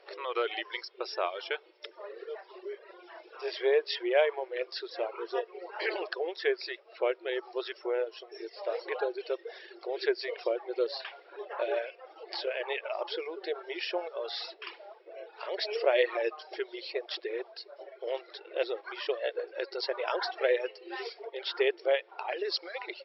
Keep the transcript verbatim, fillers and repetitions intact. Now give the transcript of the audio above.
oder Lieblingspassage? Das wäre jetzt schwer im Moment zu sagen. Also grundsätzlich gefällt mir eben, was ich vorher schon jetzt angedeutet habe, grundsätzlich gefällt mir das äh, so eine absolute Mischung aus Angstfreiheit für mich entsteht und also Mischung, dass eine Angstfreiheit entsteht, weil alles möglich